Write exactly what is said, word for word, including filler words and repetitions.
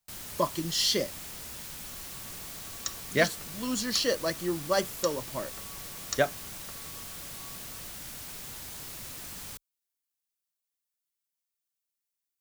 fucking shit. Yeah. Just lose your shit like your life fell apart. Yep.